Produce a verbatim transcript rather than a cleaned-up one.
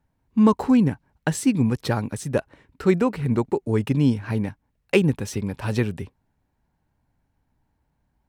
ꯃꯈꯣꯏꯅ ꯑꯁꯤꯒꯨꯝꯕ ꯆꯥꯡ ꯑꯁꯤꯗ ꯊꯣꯏꯗꯣꯛ ꯍꯦꯟꯗꯣꯛꯄ ꯑꯣꯏꯒꯅꯤ ꯍꯥꯏꯅ ꯑꯩꯅ ꯇꯁꯦꯡꯅ ꯊꯥꯖꯔꯨꯗꯦ꯫